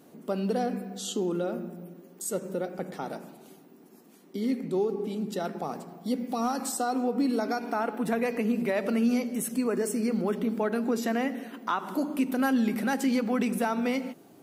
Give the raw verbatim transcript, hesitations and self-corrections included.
पंद्रह, सोलह, सत्रह, अठारह, एक, दो, तीन, चार, पांच, ये पांच साल वो भी लगातार पूछा गया, कहीं गैप नहीं है। इसकी वजह से ये मोस्ट इंपॉर्टेंट क्वेश्चन है। आपको कितना लिखना चाहिए बोर्ड एग्जाम में,